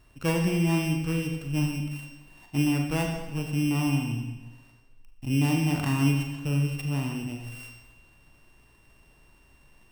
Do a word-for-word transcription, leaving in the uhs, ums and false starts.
golden one breathed once, and their breath was a moan, and then their arms closed round us.